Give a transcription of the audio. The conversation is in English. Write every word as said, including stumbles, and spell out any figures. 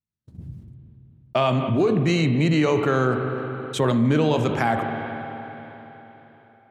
Um, would be mediocre, sort of middle of the pack